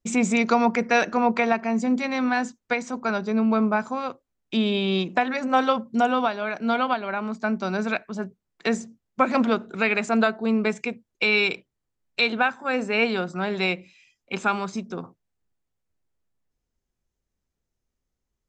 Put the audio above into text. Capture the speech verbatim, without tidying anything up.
Sí, sí, como que, te- como que la canción tiene más peso cuando tiene un buen bajo y tal vez no lo, no lo valora, no lo valoramos tanto, ¿no? Es, re- o sea, es, por ejemplo, regresando a Queen, ves que eh, el bajo es de ellos, ¿no? El de el famosito.